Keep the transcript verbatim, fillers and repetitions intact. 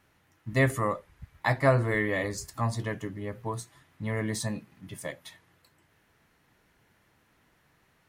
Therefore, achalaveria is considered to be a post-Neuralison defect.